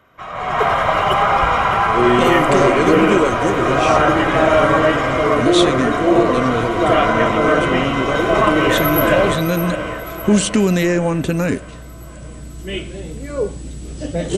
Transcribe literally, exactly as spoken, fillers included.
And then who's doing the A one tonight? Me. You.